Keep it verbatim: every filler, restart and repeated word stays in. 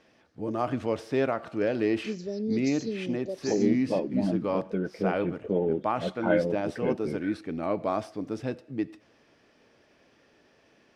wo nach wie vor sehr aktuell ist. Wir schnitzen uns unseren Gott selber. Wir basteln uns den so, dass er uns genau passt. Und das hat mit